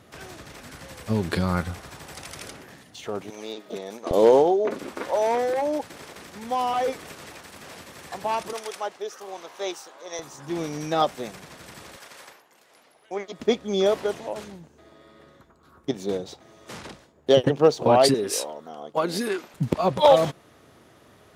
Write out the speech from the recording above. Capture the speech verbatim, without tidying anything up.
Oh god. He's charging me again. Oh! Oh! My... I'm popping him with my pistol in the face and it's doing nothing. When he picked me up, that's awesome. Get his ass. Yeah, I can press Y. Watch this. Oh, no, I can't. Watch it. Up, oh. up.